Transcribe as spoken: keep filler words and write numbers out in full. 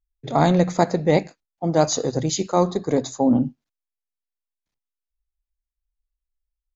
Uteinlik foar tebek omdat se it risiko te grut fûnen.